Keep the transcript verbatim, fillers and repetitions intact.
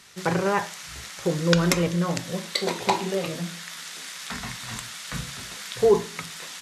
ประผงนัวนี่แหละพี่น้องโอ้พูดพูดเรื่อยเลยนะพูด